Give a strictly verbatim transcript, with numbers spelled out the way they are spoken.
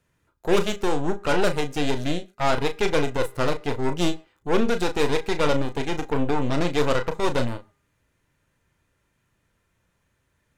ಕೋಹಿತೋವು ಕಳ್ಳ ಹೆಜ್ಜೆಯಲ್ಲಿ ಆ ರೆಕ್ಕೆಗಳಿದ್ದ ಸ್ಥಳಕ್ಕೆ ಹೋಗಿ ಒಂದು ಜೊತೆ ರೆಕ್ಕೆಗಳನ್ನು ತೆಗೆದುಕೊಂಡು ಮನೆಗೆ ಹೊರಟು ಹೋದನು.